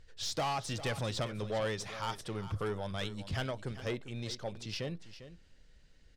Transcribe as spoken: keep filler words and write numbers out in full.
Starts is definitely something the Warriors have to improve on, mate. You cannot compete in this competition